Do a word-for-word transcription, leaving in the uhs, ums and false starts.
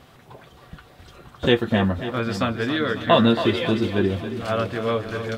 Say for camera. Oh, is this on video or camera? Oh, no, this is, this is video. I don't do well with video.